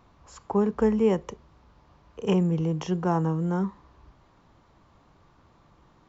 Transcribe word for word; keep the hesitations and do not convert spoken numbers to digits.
сколько лет эмили джигановна